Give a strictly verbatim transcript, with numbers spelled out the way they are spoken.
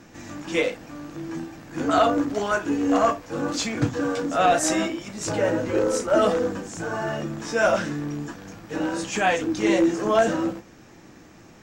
Okay. Up one, up two. Uh, see, you just gotta do it slow. So, let's try it again. One.